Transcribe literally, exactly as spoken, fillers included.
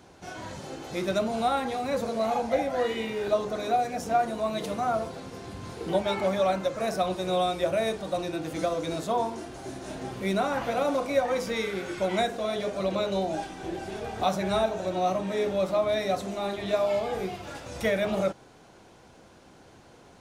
Y tenemos un año en eso que nos dejaron vivos y las autoridades en ese año no han hecho nada. No me han cogido la gente presa, no han tenido la gente de arresto, están identificados quiénes son. Y nada, esperando aquí a ver si con esto ellos por lo menos hacen algo, porque nos dejaron vivos esa vez y hace un año ya hoy queremos